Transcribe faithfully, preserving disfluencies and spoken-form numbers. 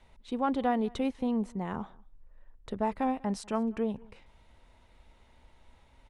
She wanted only two things now, tobacco and strong drink.